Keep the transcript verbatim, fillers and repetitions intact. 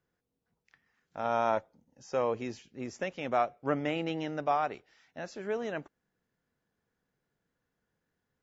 Uh, so he's he's thinking about remaining in the body. And this is really an important